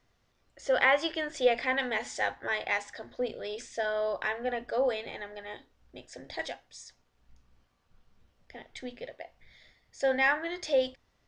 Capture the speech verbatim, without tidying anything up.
So as you can see, I kind of messed up my S completely, so I'm going to go in and I'm going to make some touch-ups. Kind of tweak it a bit. So now I'm going to take